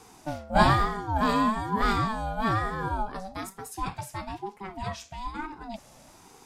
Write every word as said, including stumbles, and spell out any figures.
Wow, wow, wow, wow. Also das passiert, das war der Luca. Wir spielen und